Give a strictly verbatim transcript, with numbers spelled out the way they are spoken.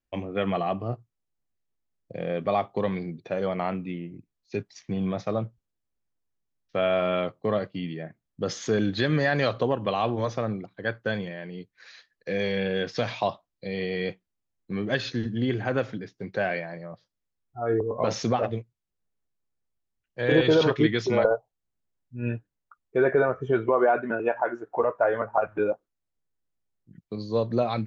من غير ما ألعبها. آه، بلعب كورة من بتهيألي وأنا عندي ست سنين مثلا. فكورة أكيد يعني، بس الجيم يعني يعتبر بلعبه مثلا لحاجات تانية يعني. آه، صحة. آه، ما بيبقاش ليه الهدف الاستمتاع يعني مثلا. ايوه اه بس فاهم. بعد كده آه، كده شكل مفيش. جسمك. مم. كده كده مفيش اسبوع بيعدي من غير حجز الكوره بتاع يوم الاحد ده. بالظبط. لا